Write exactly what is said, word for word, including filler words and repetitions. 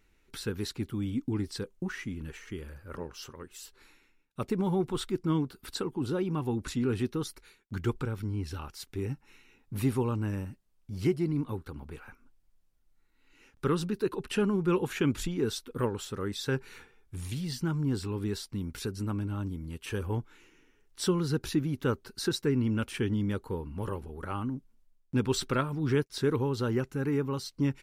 se vyskytují ulice užší, než je Rolls-Royce. A ty mohou poskytnout vcelku zajímavou příležitost k dopravní zácpě, vyvolané jediným automobilem. Pro zbytek občanů byl ovšem příjezd Rolls-Royce významně zlověstným předznamenáním něčeho, co lze přivítat se stejným nadšením jako morovou ránu, nebo zprávu, že cirhóza jater je vlastně